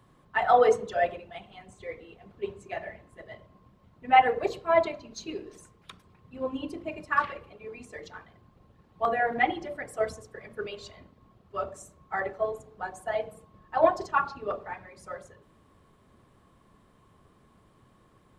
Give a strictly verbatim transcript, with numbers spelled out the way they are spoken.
I always enjoy getting my hands dirty and putting together an exhibit. No matter which project you choose, you will need to pick a topic and do research on it. While there are many different sources for information, books, articles, websites, I want to talk to you about primary sources.